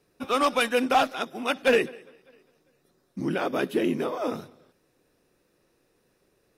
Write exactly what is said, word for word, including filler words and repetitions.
Tono penjentas aku mati. Mula baca ini.